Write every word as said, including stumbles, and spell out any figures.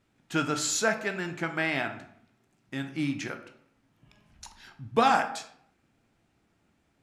to the second in command in Egypt. But